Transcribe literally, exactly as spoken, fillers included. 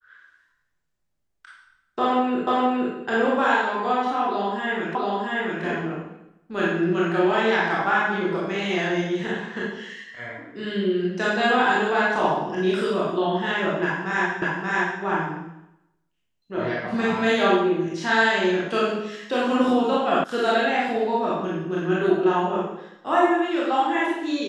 ตอนตอนอนุบาลเราก็ชอบร้องไห้เหมือนกันแบบเหมือนเหมือนกับว่าอยากกลับบ้านไปอยู่กับแม่อะไรอย่างเงี้ย เอออืมจำได้ว่าอนุบาลสองอันนี้คือแบบร้องไห้แบบหนักมากทุกวันแบบไม่อยากกลับไม่บ้านไม่ยอมอยู่ใช่แบบจนจนคุณครูต้องแบบคือตอนแรกๆครูก็แบบเหมือนเหมือนมาดุเราแบบโอ้ยมันไม่หยุดร้องไห้สักที